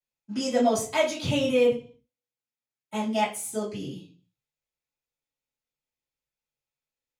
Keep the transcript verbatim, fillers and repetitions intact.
be the most educated, and yet still be